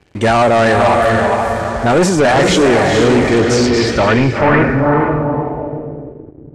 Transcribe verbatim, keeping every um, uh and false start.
Galadari Rock. Now this is actually a really good starting point.